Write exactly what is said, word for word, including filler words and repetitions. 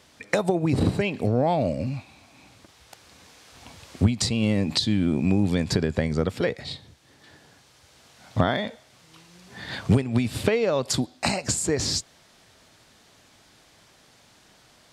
whenever we think wrong, we tend to move into the things of the flesh, right? When we fail to access